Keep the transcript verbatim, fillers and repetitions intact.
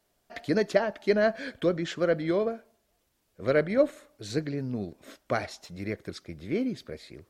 Тяпкина, то бишь Воробьева. Воробьев заглянул в пасть директорской двери и спросил: